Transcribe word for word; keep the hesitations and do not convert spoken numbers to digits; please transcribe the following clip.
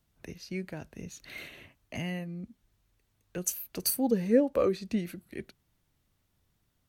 this, you got this. En dat, dat voelde heel positief. Ik,